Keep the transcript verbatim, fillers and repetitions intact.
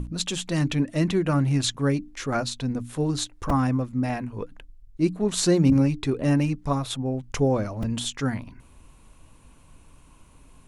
Mister Stanton entered on his great trust in the fullest prime of manhood, equal seemingly to any possible toil and strain.